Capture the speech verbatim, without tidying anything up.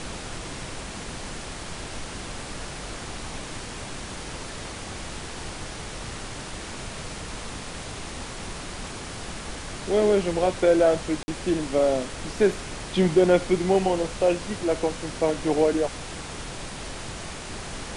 Ouais, ouais, je me rappelle un peu du film. euh, Tu sais, tu me donnes un peu de moments nostalgiques là quand tu me parles du Roi Lion.